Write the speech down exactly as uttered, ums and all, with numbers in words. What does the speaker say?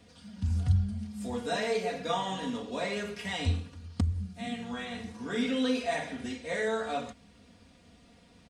For they have gone in the way of Cain, and ran greedily after the error of